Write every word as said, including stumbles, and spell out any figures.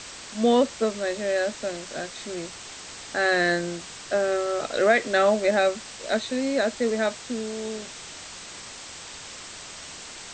most of Nigeria songs actually. And uh, right now we have actually, I say we have two